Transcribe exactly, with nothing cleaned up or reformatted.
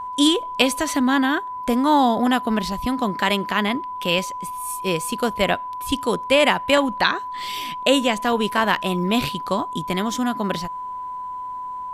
Y esta semana tengo una conversación con Karen Cannon, que es eh, psicotera- psicoterapeuta. Ella está ubicada en México y tenemos una conversación